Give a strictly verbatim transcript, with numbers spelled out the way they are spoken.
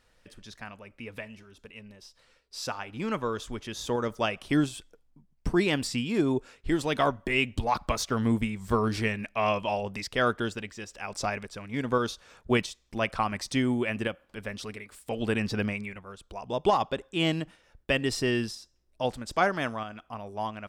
which is kind of like the Avengers, but in this side universe, which is sort of like, here's pre-M C U, here's like our big blockbuster movie version of all of these characters that exist outside of its own universe, which, like comics do, ended up eventually getting folded into the main universe, blah, blah, blah. But in Bendis's Ultimate Spider-Man run, on a long enough